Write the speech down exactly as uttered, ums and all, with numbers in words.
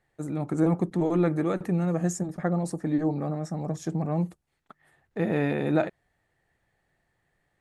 لو زي ما كنت بقول لك دلوقتي ان انا بحس ان في حاجه ناقصه في اليوم، لو انا مثلا ما رحتش اتمرنت. آه لا